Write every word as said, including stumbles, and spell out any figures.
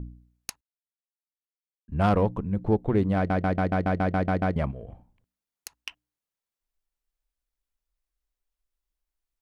Narok nikuo kuri nyamu.